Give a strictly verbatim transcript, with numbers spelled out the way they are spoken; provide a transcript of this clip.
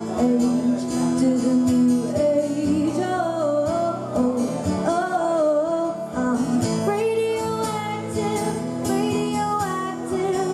age to the new age. Oh, oh, oh, I'm radioactive, radioactive.